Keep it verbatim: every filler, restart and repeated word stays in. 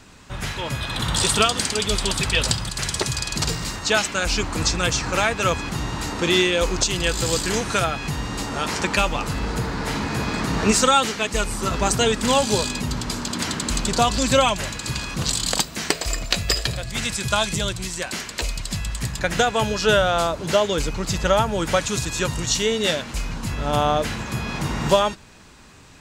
И сразу спрыгиваем с велосипеда. Частая ошибка начинающих райдеров при учении этого трюка такова. Они сразу хотят поставить ногу и толкнуть раму. Как видите, так делать нельзя. Когда вам уже удалось закрутить раму и почувствовать ее кручение, вам